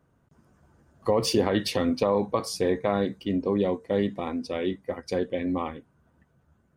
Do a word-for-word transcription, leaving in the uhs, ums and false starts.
嗰次喺長洲北社街見到有雞蛋仔格仔餅賣